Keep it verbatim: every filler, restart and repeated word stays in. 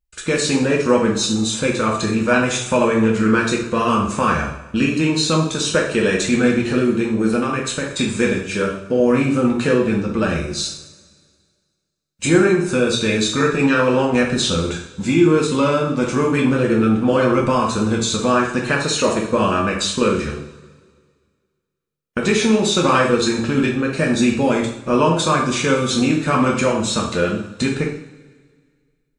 guessing Nate Robinson's fate after he vanished following a dramatic barn fire, leading some to speculate he may be colluding with an unexpected villager, or even killed in the blaze. During Thursday's gripping hour-long episode, viewers learned that Ruby Milligan and Moira Barton had survived the catastrophic barn explosion. Additional survivors included Mackenzie Boyd, alongside the show's newcomer John Sutton, depicted